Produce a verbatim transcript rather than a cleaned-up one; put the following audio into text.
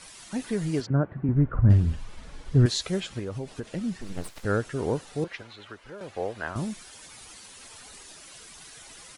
I fear he is not to be reclaimed. There is scarcely a hope that anything of character or fortunes is repairable now.